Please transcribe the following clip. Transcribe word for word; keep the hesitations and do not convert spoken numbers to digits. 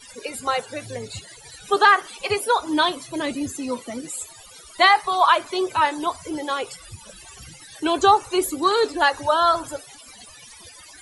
is my privilege. For that, it is not night when I do see your face. Therefore, I think I am not in the night, nor doth this wood like worlds of